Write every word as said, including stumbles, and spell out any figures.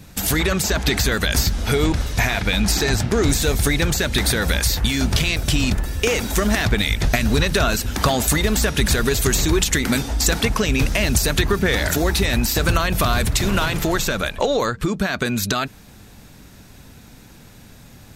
Freedom Septic Service. Poop happens, says Bruce of Freedom Septic Service. You can't keep it from happening. And when it does, call Freedom Septic Service for sewage treatment, septic cleaning, and septic repair. four one zero, seven nine five, two nine four seven or poop happens dot com.